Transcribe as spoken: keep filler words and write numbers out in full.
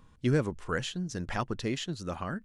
You have oppressions and palpitations of the heart?